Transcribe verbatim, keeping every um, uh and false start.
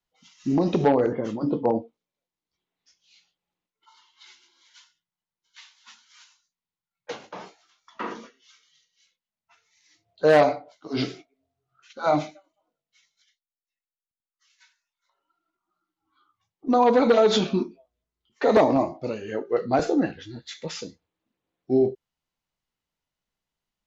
Muito bom ele, cara, muito bom. É, é. Não, é verdade. Cada um, não, peraí, é- é mais ou menos, né? Tipo assim. O